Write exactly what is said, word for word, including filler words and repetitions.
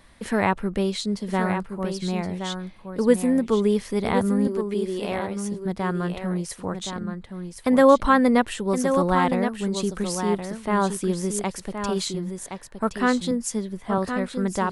her approbation to Valancourt's marriage. It was in the belief that Emily would be the heiress of Madame Montoni's fortune, and though upon the nuptials of the latter, when she perceived the fallacy of this expectation, her conscience had withheld her from adopting